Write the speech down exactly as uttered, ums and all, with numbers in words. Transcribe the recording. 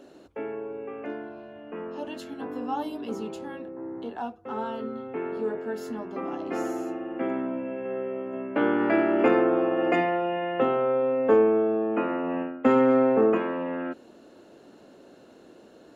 How to turn up the volume is you turn it up on your personal device.